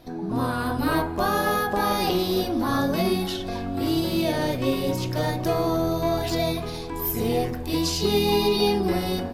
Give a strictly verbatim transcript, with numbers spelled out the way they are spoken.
Мама, папа и малыш, и овечка тоже, все к пещере мы